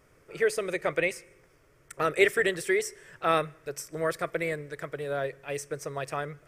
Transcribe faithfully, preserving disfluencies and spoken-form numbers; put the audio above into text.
Here's some of the companies. Um, Adafruit Industries, um, that's Lamore's company and the company that I, I spent some of my time